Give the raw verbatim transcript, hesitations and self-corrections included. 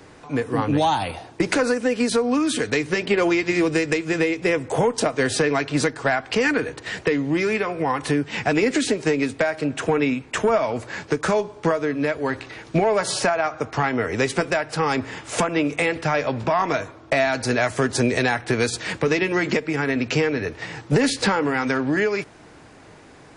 Mitt Romney. Why? Because they think he's a loser. They think, you know, we, they, they, they, they have quotes out there saying, like, he's a crap candidate. They really don't want to. And the interesting thing is, back in twenty twelve, the Koch brother network more or less sat out the primary. They spent that time funding anti-Obama ads and efforts and, and activists, but they didn't really get behind any candidate. This time around, they're really